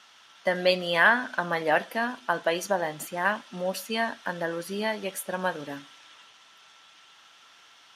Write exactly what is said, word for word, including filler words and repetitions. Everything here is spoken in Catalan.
També n'hi ha a Mallorca, el País Valencià, Múrcia, Andalusia i Extremadura.